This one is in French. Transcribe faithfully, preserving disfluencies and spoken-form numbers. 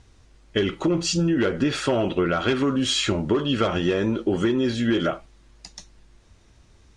Elle continue à défendre la révolution bolivarienne au Venezuela.